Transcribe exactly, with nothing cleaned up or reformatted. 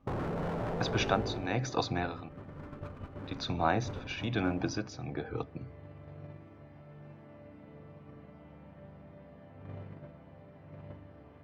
Es bestand zunächst aus mehreren, die zumeist verschiedenen Besitzern gehörten.